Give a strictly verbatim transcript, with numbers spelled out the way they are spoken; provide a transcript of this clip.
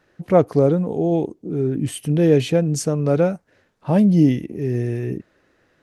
toprakların o e, üstünde yaşayan insanlara hangi